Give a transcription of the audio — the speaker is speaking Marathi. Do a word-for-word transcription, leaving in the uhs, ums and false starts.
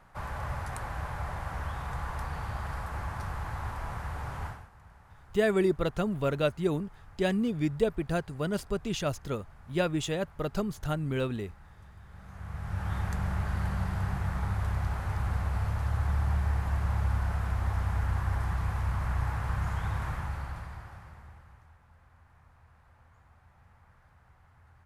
त्यावेळी प्रथम वर्गात येऊन त्यांनी विद्यापीठात वनस्पतिशास्त्र या विषयात प्रथम स्थान मिळवले.